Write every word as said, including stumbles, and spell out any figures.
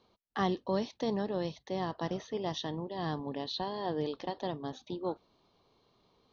Al oeste-noroeste aparece la llanura amurallada del cráter masivo Wilson.